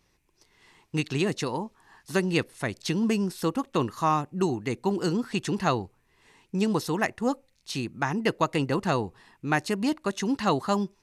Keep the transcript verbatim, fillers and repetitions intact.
Nghịch lý ở chỗ, doanh nghiệp phải chứng minh số thuốc tồn kho đủ để cung ứng khi trúng thầu. Nhưng một số loại thuốc chỉ bán được qua kênh đấu thầu mà chưa biết có trúng thầu không